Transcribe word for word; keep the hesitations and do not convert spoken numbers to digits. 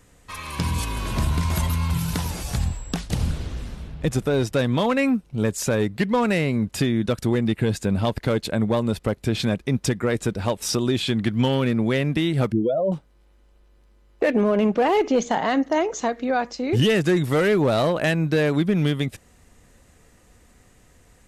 It's a Thursday morning. Let's say good morning to Doctor Wendy Kirsten, health coach and wellness practitioner at Integrated Health Solution. Good morning, Wendy. Hope you're well. Good morning, Brad. Yes, I am. Thanks. Hope you are too. Yeah, doing very well. And uh, we've been moving th-